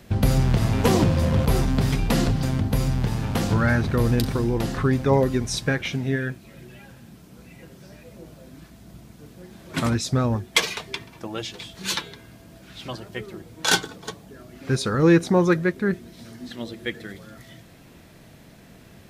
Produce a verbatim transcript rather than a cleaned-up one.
Raz going in for a little pre-dog inspection here. How are they smelling? Delicious. It smells like victory. This early it smells like victory? It smells like victory.